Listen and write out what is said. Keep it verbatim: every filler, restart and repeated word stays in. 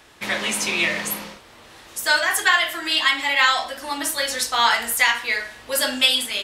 for at least two years. So that's about it for me. I'm headed out. The Columbus Laser Spa and the staff here was amazing.